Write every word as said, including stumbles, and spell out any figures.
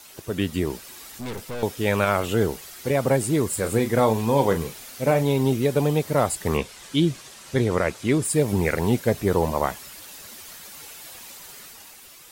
победил. Мир Толкиена ожил, преобразился, заиграл новыми, ранее неведомыми красками и превратился в мир Ника Перумова.